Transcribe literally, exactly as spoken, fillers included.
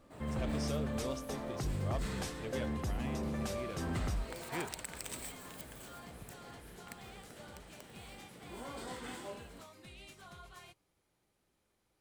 This episode of Real Estate Disrupted. Today we have Brian and Anita. Dude.